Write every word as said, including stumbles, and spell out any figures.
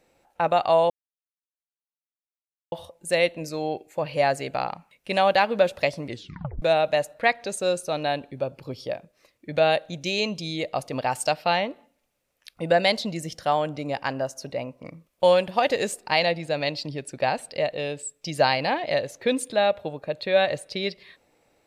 aber auch selten so vorhersehbar. Genau darüber sprechen wir nicht über Best Practices, sondern über Brüche, über Ideen, die aus dem Raster fallen, über Menschen, die sich trauen, Dinge anders zu denken. Und heute ist einer dieser Menschen hier zu Gast. Er ist Designer, er ist Künstler, Provokateur, Ästhet